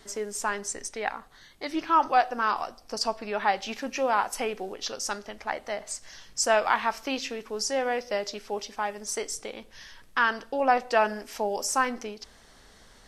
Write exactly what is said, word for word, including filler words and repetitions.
in Psalm sixty R. If you can't work them out at the top of your head, you could draw out a table which looks something like this. So I have theta equals zero, thirty, forty-five and sixty, and all I've done for sine theta